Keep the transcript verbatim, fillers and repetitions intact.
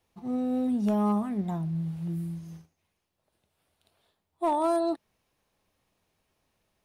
gió lòng hoang